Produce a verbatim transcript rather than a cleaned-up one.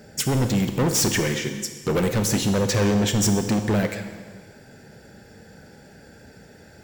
It's remedied both situations, but when it comes to humanitarian missions in the Deep Black,